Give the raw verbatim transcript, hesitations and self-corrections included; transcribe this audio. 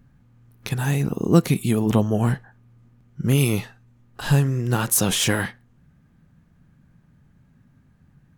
Can I look at you a little more? Me, I'm not so sure.